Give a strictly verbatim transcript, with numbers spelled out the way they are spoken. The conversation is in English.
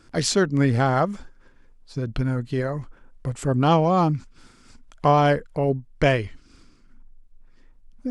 "I certainly have," said Pinocchio, "but from now on I obey."